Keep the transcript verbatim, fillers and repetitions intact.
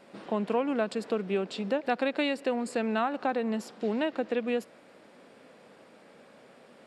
controlul acestor biocide, dar cred că este un semnal care ne spune că trebuie